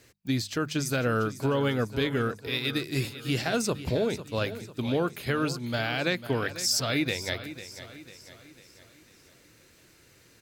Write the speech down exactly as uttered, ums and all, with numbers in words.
these churches that are growing or bigger, it, it, it, he has a point. Like, the more charismatic or exciting, I